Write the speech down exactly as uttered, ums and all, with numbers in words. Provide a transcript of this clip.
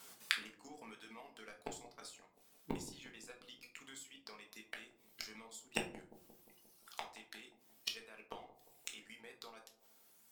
Les cours me demandent de la concentration, mais si je les applique tout de suite dans les T P, je m'en souviens mieux. En T P, j'aide Alban et lui mettre dans la tête.